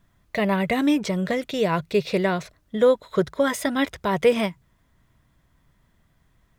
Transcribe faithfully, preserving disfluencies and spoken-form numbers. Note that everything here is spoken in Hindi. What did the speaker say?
कनाडा में जंगल की आग के खिलाफ लोग खुद को असमर्थ पाते हैं।